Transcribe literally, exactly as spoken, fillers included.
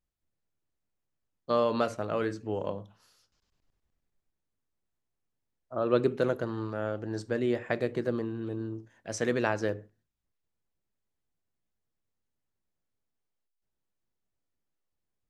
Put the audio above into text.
اه مثلا اول اسبوع اه. آه، الواجب ده انا كان آه، بالنسبه لي حاجه كده من من اساليب العذاب.